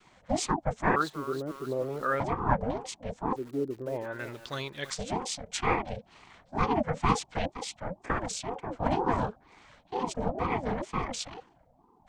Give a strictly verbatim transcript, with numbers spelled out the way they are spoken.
refers to the matrimony or other the good of man in the plain exegesis. Many profess papist or parasite or whatever is forbidden in offense.